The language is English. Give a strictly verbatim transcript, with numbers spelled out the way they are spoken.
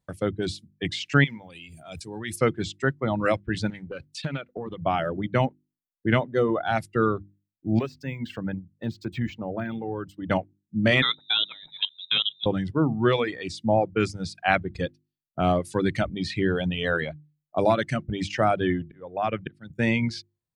our focus extremely uh, to where we focus strictly on representing the tenant or the buyer. We don't we don't go after listings from an institutional landlords. We don't manage buildings. We're really a small business advocate uh, for the companies here in the area. A lot of companies try to do a lot of different things.